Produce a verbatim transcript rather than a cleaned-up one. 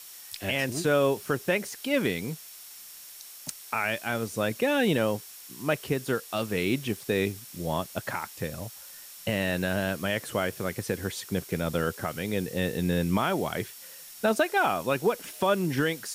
Excellent. And so for Thanksgiving, I, I was like, yeah, you know, my kids are of age if they want a cocktail. And uh, my ex-wife, like I said, her significant other are coming, and, and, and then my wife. And I was like, oh, like what fun drinks